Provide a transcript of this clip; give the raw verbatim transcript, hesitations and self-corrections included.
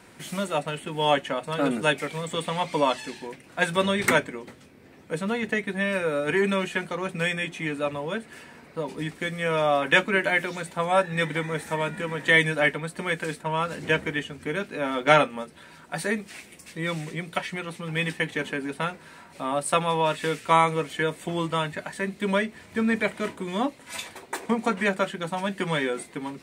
watch life पे plastic अस बनो यह कतरू वो ये रिनोवेशन करो नई नई चीज़ अनो ये डेकोरेट आइटम थवान नब्रम तम चाइनीज आइटम तम थवान डेकोरेशन कर गरन मज कश्मीर मज मैन्युफैक्चर ग समावार कांगर फूलदान अन तम तमन पे कर हम खुद बेहतर ग तम तम